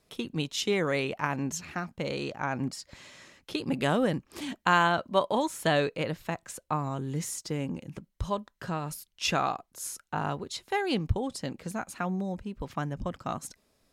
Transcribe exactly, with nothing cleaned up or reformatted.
keep me cheery and happy and keep me going. Uh, but also it affects our listing in the podcast charts, uh, which are very important because that's how more people find the podcast.